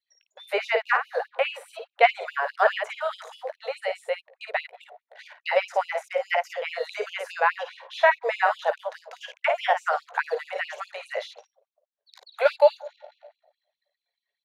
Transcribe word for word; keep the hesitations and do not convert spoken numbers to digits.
végétale ainsi qu'animale en attirant entre autres les insectes et les papillons. Avec son aspect naturel libre et sauvage, chaque mélange apporte une touche intéressante dans le ménagement paysager. Gloco